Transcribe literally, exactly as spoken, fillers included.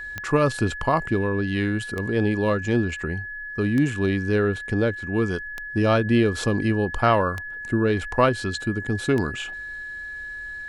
Trust is popularly used of any large industry, though usually there is connected with it the idea of some evil power to raise prices to the consumers.